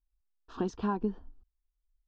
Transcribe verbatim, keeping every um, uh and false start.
Friskhakket.